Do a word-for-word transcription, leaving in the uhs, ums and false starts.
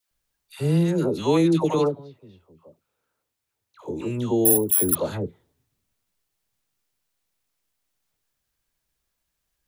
へえ、あ、どういうところが楽しいんでしょうか？こう、運動というか、はい。